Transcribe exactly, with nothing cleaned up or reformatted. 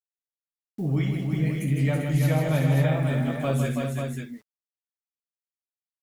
Oui, oui, il y a plusieurs manières de ne pas aimer.